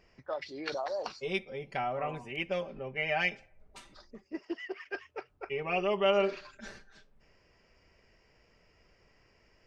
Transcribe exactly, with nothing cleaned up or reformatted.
Aquí, sí, sí, cabroncito, lo que hay. ¿Qué pasó, brother?